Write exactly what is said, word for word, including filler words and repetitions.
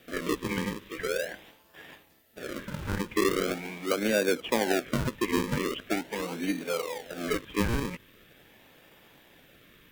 dopo ministero, eh, anche la mia reazione dei fatti che io ho scritto in un libro alle lezioni